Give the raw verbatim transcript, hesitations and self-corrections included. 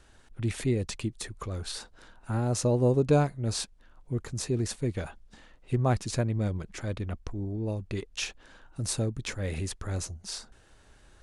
but he feared to keep too close, as, although the darkness would conceal his figure, he might at any moment tread in a pool or ditch, and so betray his presence.